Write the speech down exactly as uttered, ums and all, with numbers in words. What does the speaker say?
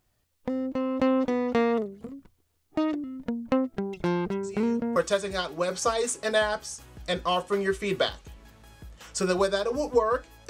For testing out websites and apps and offering your feedback. So the way that it would work